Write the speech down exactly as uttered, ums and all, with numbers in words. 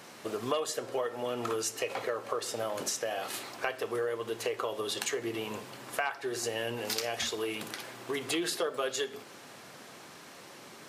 The most important one was taking care of personnel and staff. The fact that we were able to take all those attributing factors in, and we actually reduced our budget